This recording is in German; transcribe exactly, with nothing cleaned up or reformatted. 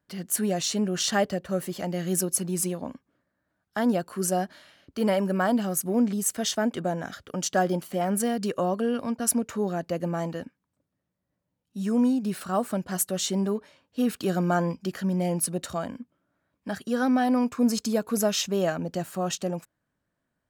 Tetsuya Shindo scheitert häufig an der Resozialisierung. Ein Yakuza, den er im Gemeindehaus wohnen ließ, verschwand über Nacht und stahl den Fernseher, die Orgel und das Motorrad der Gemeinde. Yumi, die Frau von Pastor Shindo, hilft ihrem Mann, die Kriminellen zu betreuen. Nach ihrer Meinung tun sich die Yakuza schwer mit der Vorstellung,